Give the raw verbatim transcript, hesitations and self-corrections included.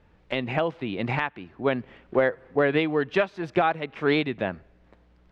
and healthy and happy, when where where they were just as God had created them.